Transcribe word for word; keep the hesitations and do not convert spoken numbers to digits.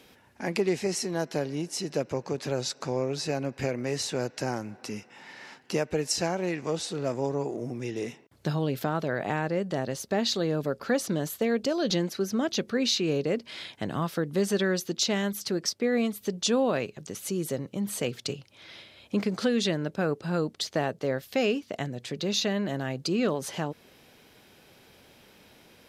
Anche le feste natalizie da poco trascorse hanno permesso a tanti di apprezzare il vostro lavoro umile. The Holy Father added that especially over Christmas, their diligence was much appreciated and offered visitors the chance to experience the joy of the season in safety. In conclusion, the Pope hoped that their faith and the tradition and ideals helped